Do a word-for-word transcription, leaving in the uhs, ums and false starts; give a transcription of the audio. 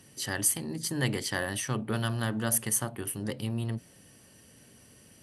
Geçerli. Senin için de geçerli. Yani şu dönemler biraz kesat diyorsun ve eminim